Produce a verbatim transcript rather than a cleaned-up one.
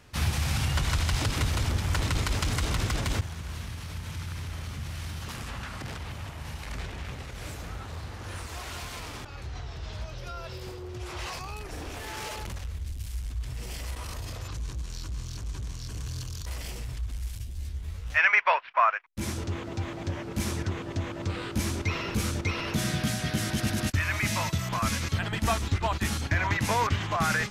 Enemy boat spotted. Enemy boat spotted. Enemy boat spotted. Enemy boat spotted.